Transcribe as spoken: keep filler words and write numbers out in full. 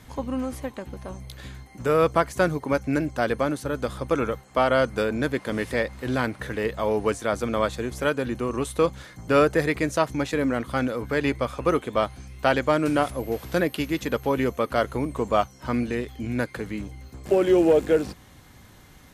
خبرونو سره ټکو د پاکستان حکومت نن طالبانو سره د خبرو لپاره د نوې کمیټې اعلان کړی او وزیر اعظم نواز شریف سره د لیدو وروسته د تحریک انصاف مشر عمران خان ویلي په خبرو کې به طالبانو نه غوښتنه کیږي چې د پولیو په کارکونکو به حمله نه کوي. پولیو ورکرز